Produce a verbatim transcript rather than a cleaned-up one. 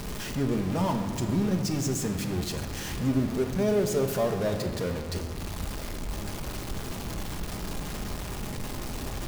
You will long to be like Jesus in future. You will prepare yourself for that eternity.